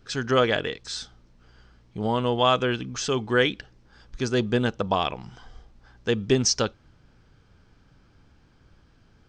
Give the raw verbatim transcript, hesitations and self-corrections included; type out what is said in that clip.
are drug addicts. You want to know why they're so great? Because they've been at the bottom. They've been stuck.